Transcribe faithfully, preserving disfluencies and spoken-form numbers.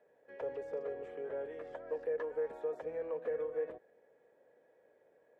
Também sabemos chorar isto. Não quero ver sozinha, não quero ver.